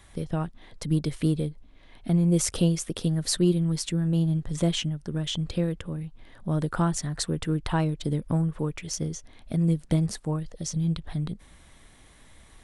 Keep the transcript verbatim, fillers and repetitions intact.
they thought, to be defeated, and in this case the King of Sweden was to remain in possession of the Russian territory, while the Cossacks were to retire to their own fortresses and live thenceforth as an independent